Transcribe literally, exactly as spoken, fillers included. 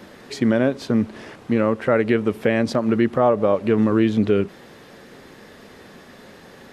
sixty minutes and, you know, try to give the fans something to be proud about, give them a reason to